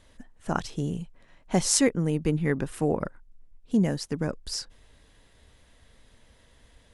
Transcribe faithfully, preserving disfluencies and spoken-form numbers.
thought he, has certainly been here before. He knows the ropes.